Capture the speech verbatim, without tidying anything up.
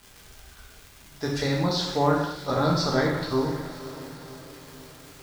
The famous fault runs right through